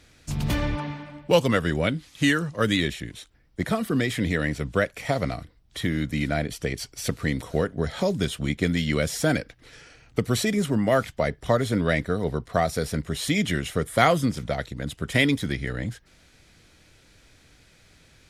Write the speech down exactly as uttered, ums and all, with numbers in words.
Welcome, everyone. Here are the issues. The confirmation hearings of Brett Kavanaugh to the United States Supreme Court were held this week in the U S Senate. The proceedings were marked by partisan rancor over process and procedures for thousands of documents pertaining to the hearings.